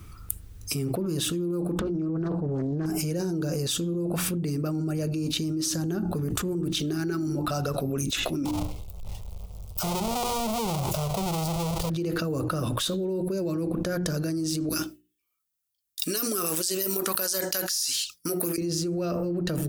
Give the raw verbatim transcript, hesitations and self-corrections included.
Enkuba esuubirwa okutonnya olunaku lwonna era nga esuubirwa okufudemba mu malya g'ekyemisana ku bitundu kinaana mu mukaaga ku buli kikumi. Akubirizibwa obutagireka waka okusobola okwewala okutaataaganyizibwa. Nammwe abavuzi b'emmotoka za takisi mukubirizibwa obutavuga